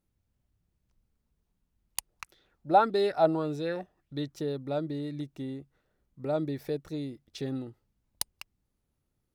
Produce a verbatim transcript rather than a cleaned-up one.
Blambe anuanzɛ bece blambe like blambe fɛtri cenu.